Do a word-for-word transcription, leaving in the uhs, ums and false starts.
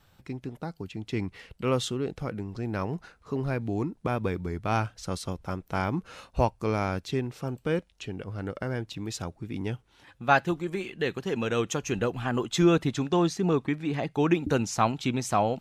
Kênh tương tác của chương trình đó là số điện thoại đường dây nóng không hai bốn ba bảy bảy ba sáu sáu tám tám hoặc là trên fanpage Chuyển động Hà Nội ép em chín mươi sáu quý vị nhé. Và thưa quý vị, để có thể mở đầu cho Chuyển động Hà Nội trưa thì chúng tôi xin mời quý vị hãy cố định tần sóng chín mươi sáu